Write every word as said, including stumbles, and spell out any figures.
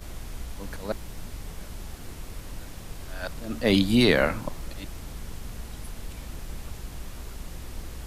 will collect that in a year.